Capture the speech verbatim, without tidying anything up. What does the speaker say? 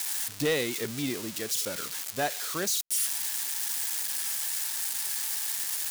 day immediately gets better. That crisp